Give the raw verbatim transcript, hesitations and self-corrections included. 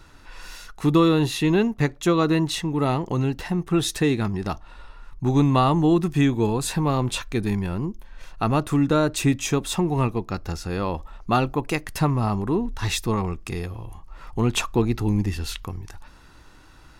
구도연 씨는 백조가 된 친구랑 오늘 템플 스테이 갑니다. 묵은 마음 모두 비우고 새 마음 찾게 되면 아마 둘 다 재취업 성공할 것 같아서요. 맑고 깨끗한 마음으로 다시 돌아올게요. 오늘 첫 곡이 도움이 되셨을 겁니다.